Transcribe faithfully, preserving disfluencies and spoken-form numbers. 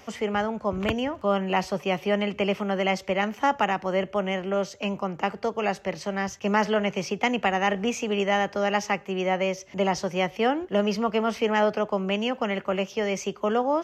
Hemos firmado un convenio con la asociación El Teléfono de la Esperanza para poder ponerlos en contacto con las personas que más lo necesitan y para dar visibilidad a todas las actividades de la asociación. Lo mismo que hemos firmado otro convenio con el Colegio de Psicólogos